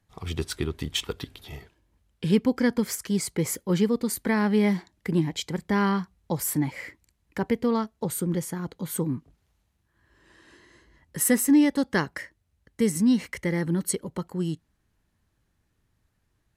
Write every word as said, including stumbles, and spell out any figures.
A vždycky do té čtvrtý knihy. Hippokratovský spis o životosprávě, kniha čtvrtá, o snech. Kapitola osmdesát osm. Se sny je to tak. Ty z nich, které v noci opakují